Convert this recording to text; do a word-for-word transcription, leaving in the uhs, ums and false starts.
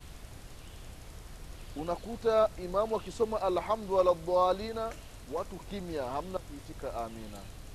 unakuta imamu akisoma alhamdu ala dhalina, watu kimya, hamna kuitika amina.